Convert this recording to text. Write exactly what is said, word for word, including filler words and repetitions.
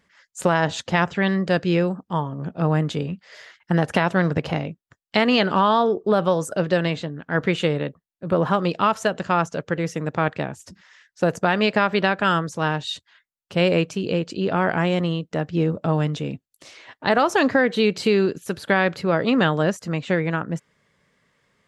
slash Catherine W. Ong, O N G. And that's Catherine with a K. Any and all levels of donation are appreciated. It will help me offset the cost of producing the podcast. So that's buymeacoffee.com slash K A T H E R I N E W O N G. I'd also encourage you to subscribe to our email list to make sure you're not missing